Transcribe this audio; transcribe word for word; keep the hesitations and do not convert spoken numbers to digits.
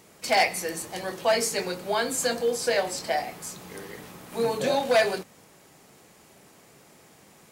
taxes and replace them with one simple sales tax. We will do away with